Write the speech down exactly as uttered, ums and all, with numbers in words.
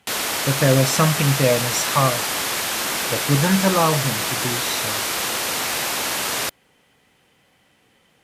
But there was something there in his heart that wouldn't allow him to do so.